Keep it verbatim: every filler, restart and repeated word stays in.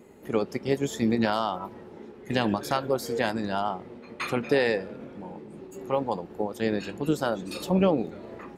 필요 어떻게 해줄 수 있느냐, 그냥 막 싼 걸 쓰지 않느냐, 절대 뭐 그런 건 없고, 저희는 이제 호주산 청정우